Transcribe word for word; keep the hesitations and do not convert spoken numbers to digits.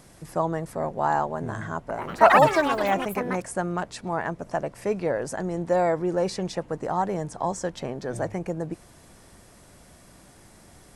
filming for a while when that happened. But ultimately, I think it makes them much more empathetic figures. I mean, their relationship with the audience also changes. I think in the beginning,